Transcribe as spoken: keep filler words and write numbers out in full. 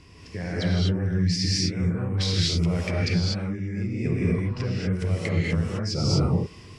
Guys, remember we used to see those fucking immediately fucking friends out.